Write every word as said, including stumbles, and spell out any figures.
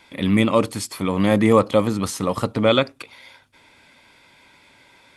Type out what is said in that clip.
المين ارتست في الاغنيه دي هو ترافيس، بس لو خدت بالك